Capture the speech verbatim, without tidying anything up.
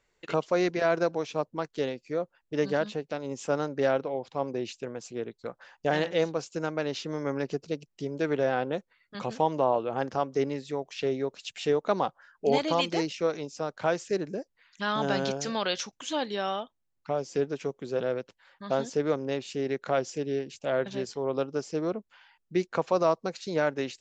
Kafayı bir yerde boşaltmak gerekiyor. Bir de Hı hı. gerçekten insanın bir yerde ortam değiştirmesi gerekiyor. Yani Evet. en basitinden ben eşimin memleketine gittiğimde bile yani Hı hı. kafam dağılıyor. Hani tam deniz yok, şey yok, hiçbir şey yok ama ortam Nereliydi? değişiyor. İnsan Kayserili. Ha, ben gittim oraya. Çok güzel ya. Kayseri de çok güzel, evet. Hı Ben hı. seviyorum Nevşehir'i, Kayseri, işte Evet. Erciyes'i, oraları da seviyorum. Bir kafa dağıtmak için yer değiştirmek